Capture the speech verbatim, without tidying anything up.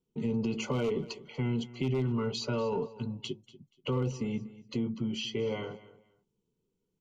In Detroit, parents Peter Marcel and Dorothy Dubussiere.